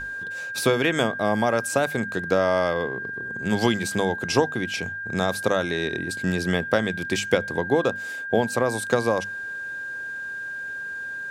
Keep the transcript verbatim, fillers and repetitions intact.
В свое время Марат Сафин, когда ну, вынес Новака Джоковича на Австралии, если не изменять память, две тысячи пятого года, он сразу сказал,